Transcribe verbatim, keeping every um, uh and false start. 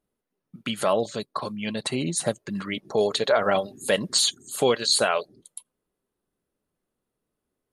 Bivalve communities have been reported around vents further south.